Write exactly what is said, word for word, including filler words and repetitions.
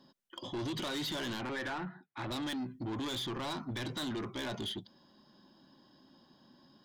Judu tradizioaren arabera, Adamen buruhezurra bertan lurperatu zuten.